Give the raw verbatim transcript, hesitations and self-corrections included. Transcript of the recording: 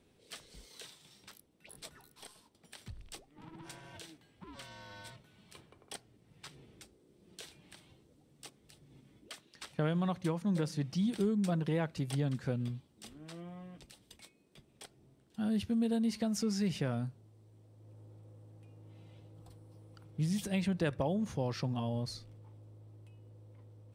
Ich habe immer noch die Hoffnung, dass wir die irgendwann reaktivieren können. Aber ich bin mir da nicht ganz so sicher. Wie sieht es eigentlich mit der Baumforschung aus?